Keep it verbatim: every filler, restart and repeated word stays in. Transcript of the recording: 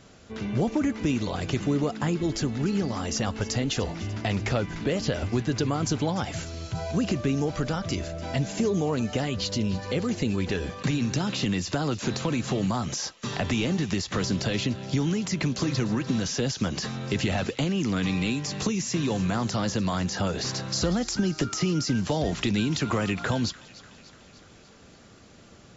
What would it be like if we were able to realise our potential and cope better with the demands of life? We could be more productive and feel more engaged in everything we do. The induction is valid for twenty-four months. At the end of this presentation, you'll need to complete a written assessment. If you have any learning needs, please see your Mount Isa Minds host. So let's meet the teams involved in the integrated comms